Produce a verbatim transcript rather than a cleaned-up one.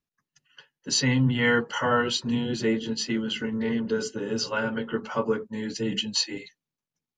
The same year Pars News Agency was renamed as the Islamic Republic News Agency.